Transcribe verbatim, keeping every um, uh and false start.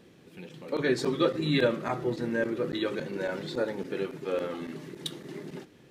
finished product. Okay, so we've got the um, apples in there, we've got the yogurt in there. I'm just adding a bit of um,